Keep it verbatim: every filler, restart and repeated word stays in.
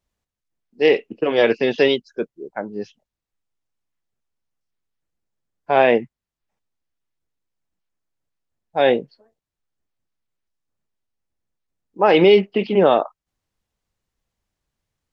で、興味ある先生につくっていう感じですね。はい。はい。まあ、イメージ的には、